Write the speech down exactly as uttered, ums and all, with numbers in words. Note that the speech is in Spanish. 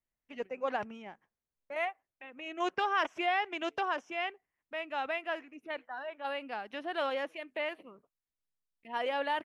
Que yo tengo la mía. ¿Ve? Ve, Minutos a cien, minutos a cien. Venga, venga, Griselda, venga, venga. Yo se lo doy a cien pesos. Deja de hablar.